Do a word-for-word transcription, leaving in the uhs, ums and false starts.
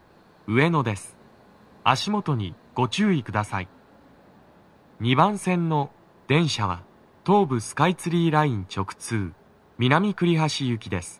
上野です。足元にご注意ください。にばん線の電車は東武スカイツリーライン直通南栗橋行きです。